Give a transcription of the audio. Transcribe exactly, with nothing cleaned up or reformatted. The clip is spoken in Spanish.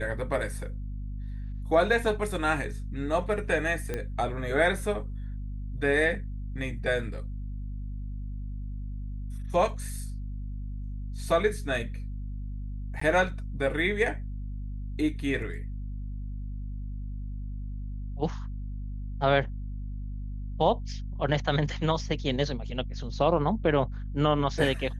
¿Qué te parece? ¿Cuál de esos personajes no pertenece al universo de Nintendo? Fox, Solid Snake, Geralt de Rivia y Kirby. Uf, a ver, Fox, honestamente no sé quién es, imagino que es un zorro, ¿no? Pero no, no sé de qué